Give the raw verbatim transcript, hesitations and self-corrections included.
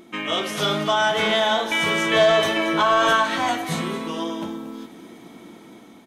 of somebody else's love. I have to